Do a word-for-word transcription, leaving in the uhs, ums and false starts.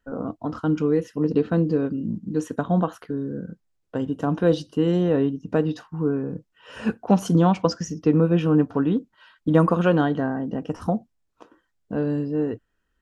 euh, en train de jouer sur le téléphone de, de ses parents parce que bah, il était un peu agité, euh, il n'était pas du tout euh, conciliant. Je pense que c'était une mauvaise journée pour lui. Il est encore jeune, hein, il a, il a quatre ans. Euh,